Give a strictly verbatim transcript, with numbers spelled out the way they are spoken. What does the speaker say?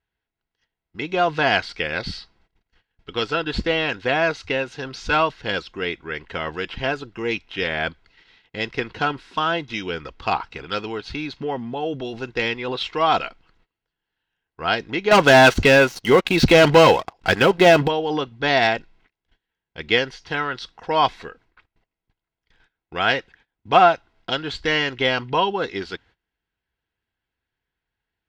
Miguel Vasquez, because understand, Vasquez himself has great ring coverage, has a great jab, and can come find you in the pocket. In other words, he's more mobile than Daniel Estrada. Right? Miguel Vasquez, Yorkis Gamboa. I know Gamboa looked bad against Terrence Crawford. Right? But understand, Gamboa is a